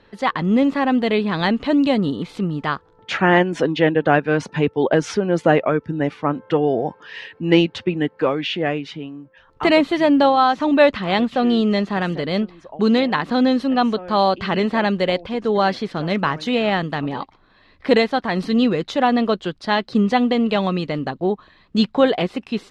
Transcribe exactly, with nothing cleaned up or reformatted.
하지 않는 사람들을 향한 편견이 있습니다. Trans and gender diverse people, as soon as they open their front door, need to be negotiating. 트랜스젠더와 성별 다양성이 있는 사람들은 문을 나서는 순간부터 다른 사람들의 태도와 시선을 마주해야 한다며 그래서 단순히 외출하는 것조차 긴장된 경험이 된다고 니콜 에스퀴스